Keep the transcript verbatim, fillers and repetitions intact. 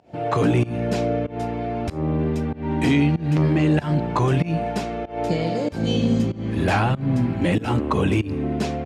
Mélancolie, une mélancolie, la mélancolie.